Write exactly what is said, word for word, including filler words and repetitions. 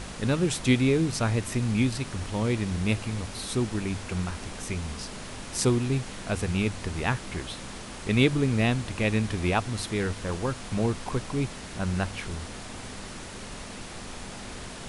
In other studios I had seen music employed in the making of soberly dramatic scenes, solely as an aid to the actors, enabling them to get into the atmosphere of their work more quickly and naturally.